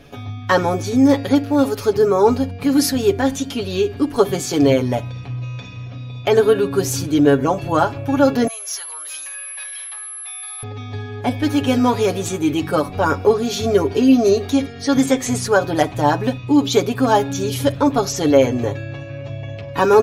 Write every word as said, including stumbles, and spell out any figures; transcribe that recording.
Amandine répond à votre demande, que vous soyez particulier ou professionnel. Elle relook aussi des meubles en bois pour leur donner une seconde vie. Elle peut également réaliser des décors peints originaux et uniques sur des accessoires de la table ou objets décoratifs en porcelaine. Amandine